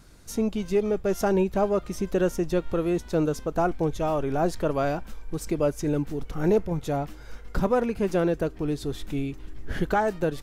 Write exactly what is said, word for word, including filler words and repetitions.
सिंह की जेब में पैसा नहीं था। वह किसी तरह से जगप्रवेश चंद अस्पताल पहुंचा और इलाज करवाया। उसके बाद सीलमपुर थाने पहुंचा। खबर लिखे जाने तक पुलिस उसकी शिकायत दर्ज